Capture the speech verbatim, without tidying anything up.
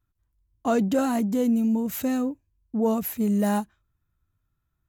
Ọjọ́ Ajé ni mo fẹ́ wọ fìlà